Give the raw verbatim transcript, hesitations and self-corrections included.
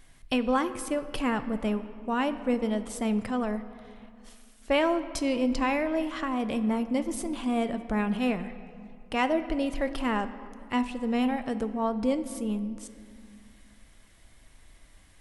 A black silk cap with a wide ribbon of the same color failed to entirely hide a magnificent head of brown hair, gathered beneath her cap after the manner of the Waldensians.